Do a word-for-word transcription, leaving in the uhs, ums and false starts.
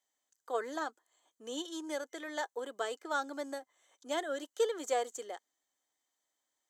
കൊള്ളാം, നീ ഈ നിറത്തിലുള്ള ഒരു ബൈക്ക് വാങ്ങുമെന്ന് ഞാൻ ഒരിക്കലും വിചാരിച്ചില്ല.